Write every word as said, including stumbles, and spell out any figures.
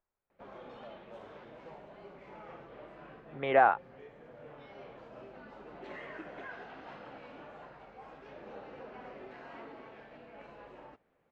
Mira,